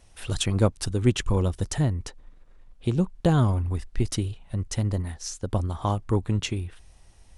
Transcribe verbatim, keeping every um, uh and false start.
Fluttering up to the ridgepole of the tent, he looked down with pity and tenderness upon the heartbroken chief.